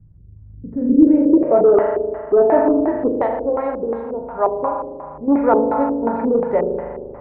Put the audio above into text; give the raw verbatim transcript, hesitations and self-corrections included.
Conservative order represented the territorial division of Rockford, New Brunswick until his death.